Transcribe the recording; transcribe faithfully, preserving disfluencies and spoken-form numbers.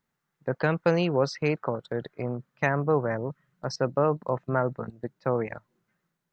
The company was headquartered in Camberwell, a suburb of Melbourne, Victoria.